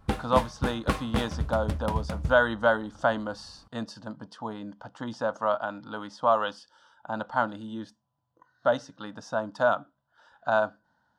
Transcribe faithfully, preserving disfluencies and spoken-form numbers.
because obviously a few years ago there was a very, very famous incident between Patrice Evra and Luis Suarez, and apparently he used basically the same term. Uh,